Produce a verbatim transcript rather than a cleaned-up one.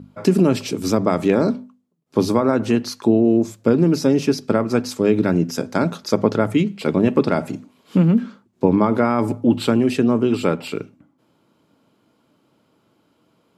Aktywność w zabawie pozwala dziecku w pewnym sensie sprawdzać swoje granice, tak? Co potrafi, czego nie potrafi. Mhm. Pomaga w uczeniu się nowych rzeczy.